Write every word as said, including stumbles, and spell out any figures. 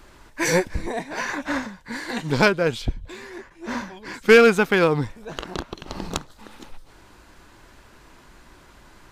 Давай дальше. Фейлы за фейлами.